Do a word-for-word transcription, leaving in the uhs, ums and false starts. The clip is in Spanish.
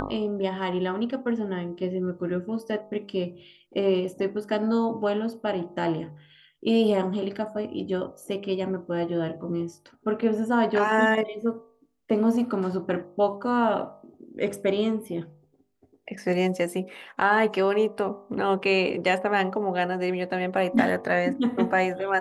en viajar y la única persona en que se me ocurrió fue usted porque eh, estoy buscando vuelos para Italia. Y dije, Angélica fue y yo sé que ella me puede ayudar con esto. Porque usted sabe, yo con Ay, eso tengo así como súper poca experiencia. experiencia, sí. Ay, qué bonito. No, que ya hasta me dan como ganas de ir yo también para Italia otra vez, un país de